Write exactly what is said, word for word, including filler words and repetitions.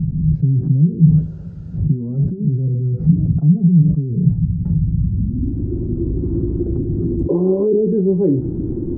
Should we smell it? You want to? We gotta do it. I'm not gonna spray it. Oh, that just smells like